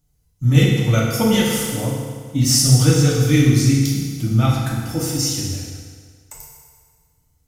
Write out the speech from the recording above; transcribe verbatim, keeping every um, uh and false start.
Mais pour la première fois, ils sont réservés aux équipes de marques professionnelles.